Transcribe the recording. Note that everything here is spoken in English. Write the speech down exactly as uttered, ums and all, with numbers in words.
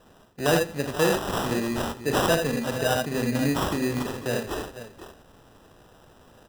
like the first series, the second adapted a miniseries adapted.